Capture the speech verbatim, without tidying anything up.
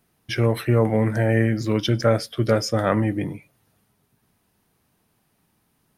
چرا خیابون هی زوج دست تو دست هم میبینی؟